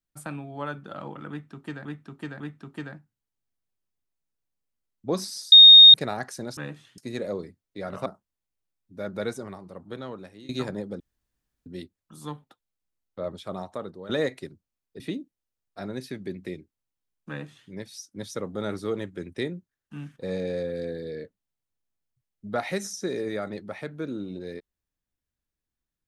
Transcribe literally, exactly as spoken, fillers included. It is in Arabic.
مثلا ولد او ولا بنت وكده بنت وكده بنت وكده. بص، يمكن عكس ناس ماشي. كتير قوي يعني. اه طبعا ده ده رزق من عند ربنا، واللي هيجي اه هنقبل بيه، بالظبط. فمش هنعترض. ولكن في انا نفسي في بنتين. ماشي. نفس نفسي ربنا يرزقني ببنتين. مم. أه بحس يعني بحب ال...